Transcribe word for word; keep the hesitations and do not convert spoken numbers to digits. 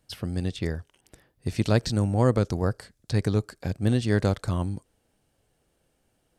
from Minute Year. If you'd like to know more about the work, take a look at minute year dot com